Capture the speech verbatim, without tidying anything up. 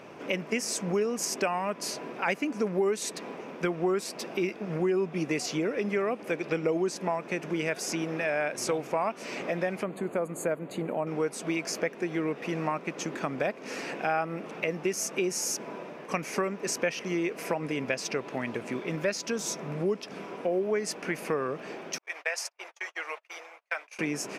And this will start, I think the worst The worst it will be this year in Europe, the, the lowest market we have seen uh, so far. And then from two thousand seventeen onwards, we expect the European market to come back. Um, and this is confirmed especially from the investor point of view. Investors would always prefer to invest into European countries